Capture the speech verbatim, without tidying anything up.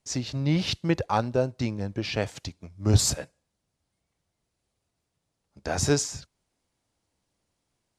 sich nicht mit anderen Dingen beschäftigen müssen. Und das ist